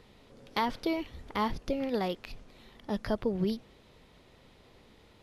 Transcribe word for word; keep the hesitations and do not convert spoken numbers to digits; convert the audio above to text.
After after like a couple weeks